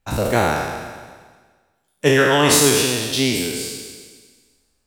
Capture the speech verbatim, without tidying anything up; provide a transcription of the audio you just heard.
of God. And your only solution is Jesus.